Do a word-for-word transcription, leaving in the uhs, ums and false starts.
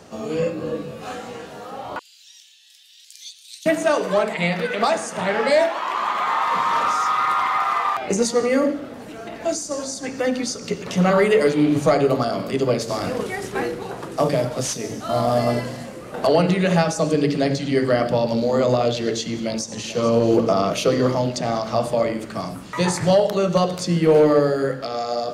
Gets out one-handed. Am I Spider-Man? Is this from you? That's so sweet. Thank you. So, can, can I read it, or before I do it on my own? Either way is fine. Okay, let's see. Um, I wanted you to have something to connect you to your grandpa, memorialize your achievements, and show uh, show your hometown how far you've come. This won't live up to your. Uh,